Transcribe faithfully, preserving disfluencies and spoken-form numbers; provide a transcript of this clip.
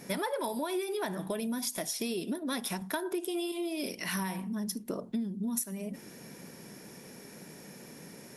ね、まあでも思い出には残りましたし、まあまあ客観的に、はい、まあちょっと、うん、もうそれ、